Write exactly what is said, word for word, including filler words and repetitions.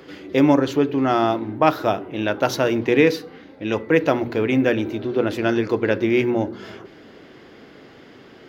Hemos resuelto una baja en la tasa de interés en los préstamos que brinda el Instituto Nacional del Cooperativismo